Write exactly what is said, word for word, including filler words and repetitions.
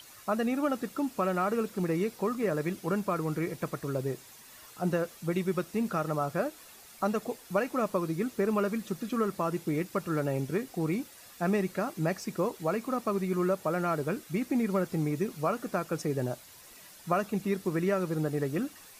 அந்த நிறுவனத்திற்கும் பல நாடுகளுக்கும் இடையே கொள்கை அளவில் உடன்பாடு ஒன்று எட்டப்பட்டுள்ளது. அந்த வெடி விபத்தின் காரணமாக அந்த வளைகுடா பகுதியில் பெருமளவில் சுற்றுச்சூழல் பாதிப்பு ஏற்பட்டுள்ளன என்று கூறி அமெரிக்கா, மெக்சிகோ, வளைகுடா பகுதியில் உள்ள பல நாடுகள் பிபி நிறுவனத்தின் மீது வழக்கு தாக்கல் செய்தன. வழக்கின் தீர்ப்பு வெளியாகவிருந்த நிலையில்